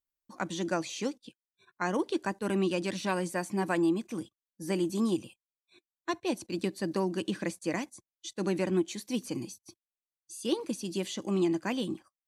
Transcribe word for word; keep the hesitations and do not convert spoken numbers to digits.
обжигал щеки, а руки, которыми я держалась за основание метлы, заледенели. Опять придется долго их растирать, чтобы вернуть чувствительность. Сенька, сидевший у меня на коленях,